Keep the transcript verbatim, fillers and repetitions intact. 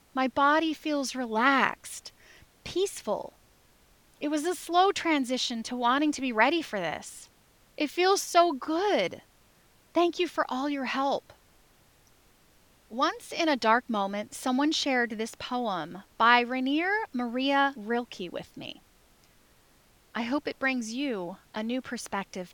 My body feels relaxed, peaceful. It was a slow transition to wanting to be ready for this. It feels so good. Thank you for all your help. Once in a dark moment, someone shared this poem by Rainier Maria Rilke with me. I hope it brings you a new perspective